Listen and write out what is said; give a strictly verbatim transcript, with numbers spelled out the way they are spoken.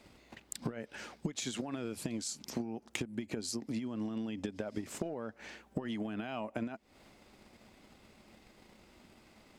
Right, which is one of the things, because you and Lindley did that before, where you went out, and that